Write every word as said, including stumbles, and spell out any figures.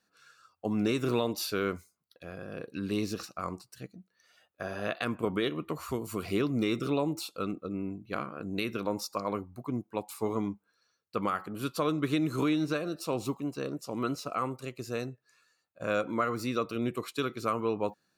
om Nederlandse uh, lezers aan te trekken. Uh, en proberen we toch voor, voor heel Nederland een, een, ja, een Nederlandstalig boekenplatform te maken. Dus het zal in het begin groeien zijn, het zal zoeken zijn, het zal mensen aantrekken zijn. Uh, maar we zien dat er nu toch stilletjes aan wel wat